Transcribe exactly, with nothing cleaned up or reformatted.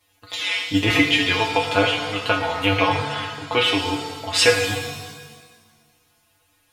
Il effectue des reportages notamment en Irlande, au Kosovo, en Serbie.